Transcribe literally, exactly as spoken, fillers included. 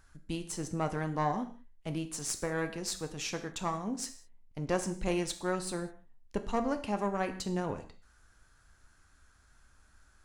beats his mother-in-law and eats asparagus with a sugar tongs and doesn't pay his grocer, the public have a right to know it.